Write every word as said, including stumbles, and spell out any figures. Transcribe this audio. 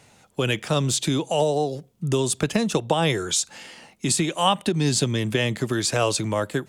when it comes to all those potential buyers. You see, optimism in Vancouver's housing market